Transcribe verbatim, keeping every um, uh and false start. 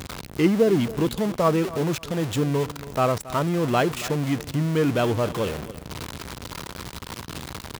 এইবারই প্রথম তাঁদের অনুষ্ঠানের জন্য তাঁরা স্থানীয় লাইভ সঙ্গীত হিম্মেল ব্যবহার করেন।